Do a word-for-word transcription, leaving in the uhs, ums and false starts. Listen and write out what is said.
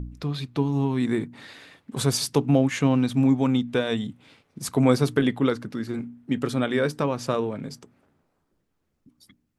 y todo, y de, o sea, es stop motion, es muy bonita y es como esas películas que tú dices, mi personalidad está basado en esto.